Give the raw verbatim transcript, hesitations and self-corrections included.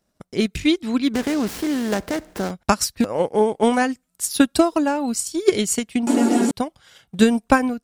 Et puis de vous libérer aussi la tête, parce que on, on a ce tort-là aussi, et c'est une perte de temps, de ne pas noter